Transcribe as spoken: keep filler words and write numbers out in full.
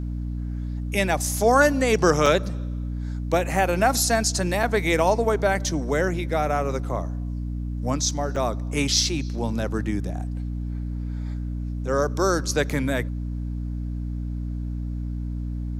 in a foreign neighborhood, but had enough sense to navigate all the way back to where he got out of the car. One smart dog. A sheep will never do that. There are birds that can uh,